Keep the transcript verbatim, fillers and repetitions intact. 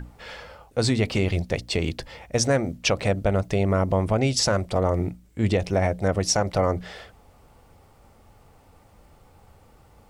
Az ügyek érintettjeit. Ez nem csak ebben a témában van, így számtalan ügyet lehetne, vagy számtalan